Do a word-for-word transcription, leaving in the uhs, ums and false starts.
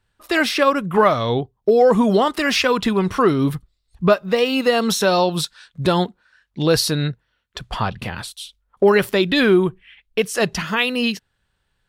their show to grow or who want their show to improve, but they themselves don't listen to podcasts. Or if they do, it's a tiny